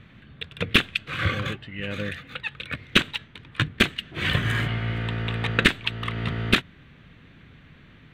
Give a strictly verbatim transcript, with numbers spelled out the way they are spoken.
hold it together.